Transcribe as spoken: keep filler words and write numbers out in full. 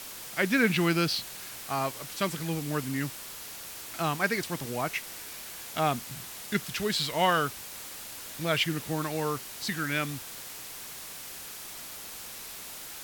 I did enjoy this. Uh, sounds like a little bit more than you. Um, I think it's worth a watch. Um, if the choices are Last Unicorn or Secret M,